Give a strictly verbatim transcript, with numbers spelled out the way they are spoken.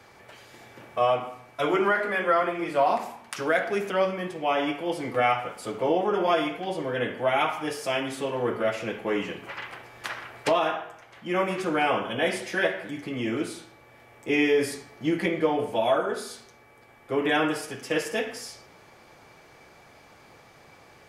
Um, I wouldn't recommend rounding these off. Directly throw them into y equals and graph it. So go over to y equals and we're going to graph this sinusoidal regression equation. But you don't need to round. A nice trick you can use is you can go vars, go down to statistics,